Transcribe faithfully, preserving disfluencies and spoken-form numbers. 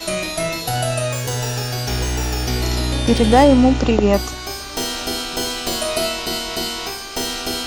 Передай ему привет.